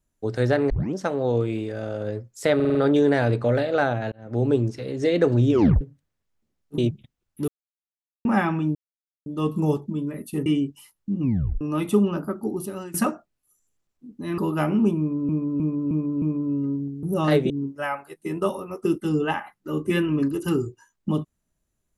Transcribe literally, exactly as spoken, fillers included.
một thời gian ngắn xong rồi ờ, xem nó như nào thì có lẽ là, là bố mình sẽ dễ đồng ý hơn. Thì mà mình đột ngột mình lại chuyển thì ừ, nói chung là các cụ sẽ hơi sốc, nên cố gắng mình rồi thay vì mình làm cái tiến độ nó từ từ lại. Đầu tiên mình cứ thử một